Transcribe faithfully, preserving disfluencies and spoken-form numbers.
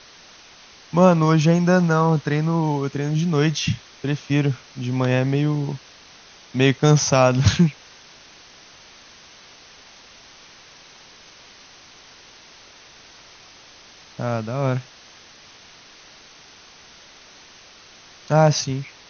Mano, hoje ainda não. Eu treino, eu treino de noite. Prefiro. De manhã é meio, meio cansado. Ah, da hora. Ah, sim.